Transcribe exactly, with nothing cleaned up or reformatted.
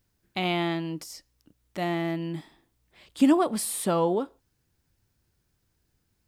And then, you know what was so